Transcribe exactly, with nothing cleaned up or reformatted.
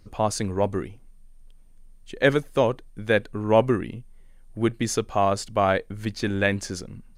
passing robbery. Did you ever thought that robbery would be surpassed by vigilantism?